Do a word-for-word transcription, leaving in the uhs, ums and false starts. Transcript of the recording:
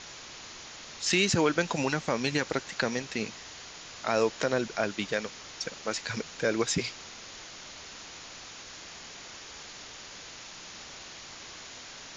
Sí, se vuelven como una familia prácticamente. Adoptan al, al villano. O sea, básicamente algo así.